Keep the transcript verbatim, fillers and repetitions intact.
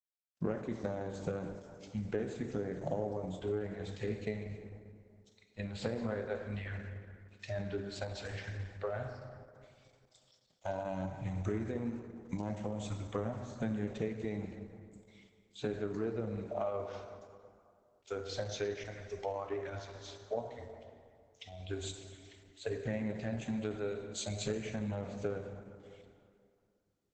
recognize that basically all one's doing is taking, in the same way that when you attend to the sensation of breath, uh, in breathing, mindfulness of the breath, then you're taking, say, the rhythm of the sensation of the body as it's walking, and just, say, paying attention to the sensation of the